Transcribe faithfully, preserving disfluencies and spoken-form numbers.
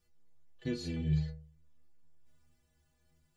그지.